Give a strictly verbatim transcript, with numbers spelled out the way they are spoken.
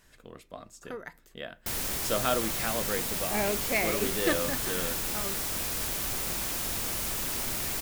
response to. Correct. Yeah. So how do we calibrate the body? Okay. What do we do to... oh.